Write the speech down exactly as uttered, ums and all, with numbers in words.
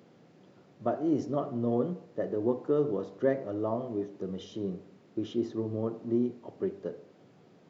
but it is not known that the worker was dragged along with the machine which is remotely operated